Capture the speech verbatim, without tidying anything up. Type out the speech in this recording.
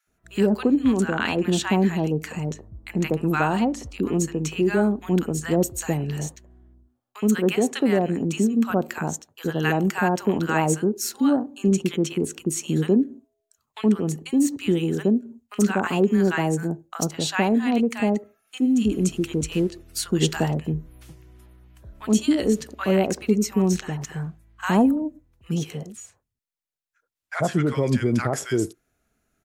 Wir erkunden unsere eigene Scheinheiligkeit, entdecken Wahrheit, die uns integer und uns selbst sein lässt. Unsere Gäste werden in diesem Podcast ihre Landkarte und Reise zur Integrität skizzieren und uns inspirieren, unsere eigene Reise aus der Scheinheiligkeit in die Integrität zu gestalten. Und hier ist euer Expeditionsleiter, Hajo Michels. Herzlich willkommen für den Taxis.